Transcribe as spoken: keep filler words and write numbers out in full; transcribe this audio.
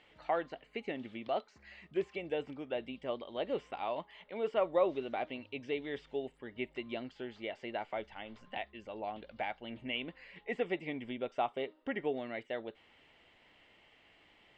cards fifteen hundred V-Bucks. This skin does include that detailed Lego style. And we also have Rogue with a bapping Xavier School for Gifted Youngsters. Yeah, say that five times. That is a long baffling name. It's a fifteen hundred V-Bucks outfit. Pretty cool one right there with